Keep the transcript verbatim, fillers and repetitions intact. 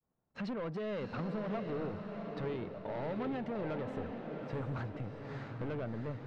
사실 어제 방송을 하고 저희 어머니한테 연락이 왔어요. 저희 엄마한테 연락이 왔는데